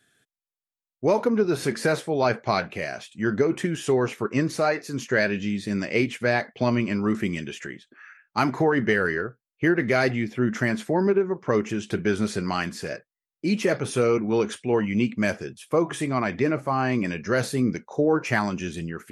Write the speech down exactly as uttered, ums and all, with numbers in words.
Welcome to the Successful Life Podcast, your go-to source for insights and strategies in the H V A C, plumbing, and roofing industries. I'm Corey Barrier, here to guide you through transformative approaches to business and mindset. Each episode will explore unique methods, focusing on identifying and addressing the core challenges in your field.